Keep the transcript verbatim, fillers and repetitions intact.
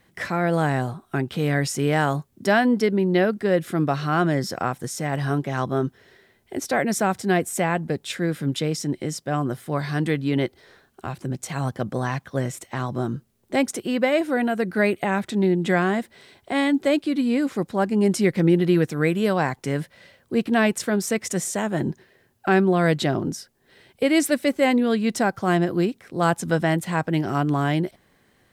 Carlisle on K R C L. Done Did Me No Good from Bahamas off the Sad Hunk album. And starting us off tonight, Sad But True from Jason Isbell and the four hundred unit off the Metallica Blacklist album. Thanks to eBay for another great afternoon drive. And thank you to you for plugging into your community with Radioactive, weeknights from six to seven. I'm Laura Jones. It is the fifth annual Utah Climate Week. Lots of events happening online.